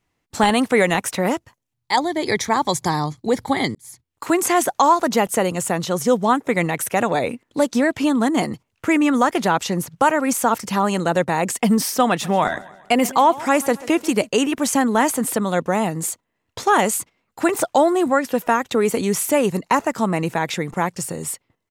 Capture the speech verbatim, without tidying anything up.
Planning for your next trip? Elevate your travel style with Quince. Quince has all the jet-setting essentials you'll want for your next getaway, like European linen, premium luggage options, buttery soft Italian leather bags, and so much more. And is all priced at fifty to eighty percent less than similar brands. Plus, Quince only works with factories that use safe and ethical manufacturing practices.